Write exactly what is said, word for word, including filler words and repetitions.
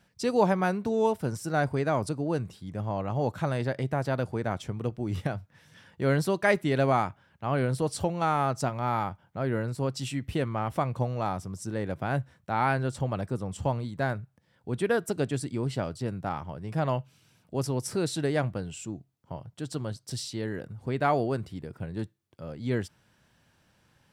结果还蛮多粉丝来回答我这个问题的哈，然后我看了一下，哎，大家的回答全部都不一样。有人说该跌了吧，然后有人说冲啊涨啊，然后有人说继续骗吗放空啦什么之类的，反正答案就充满了各种创意。但我觉得这个就是由小见大哈，你看哦，我所测试的样本数哈，就这么这些人回答我问题的可能就呃一二。